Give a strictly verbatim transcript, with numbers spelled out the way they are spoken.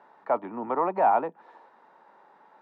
caso il numero legale,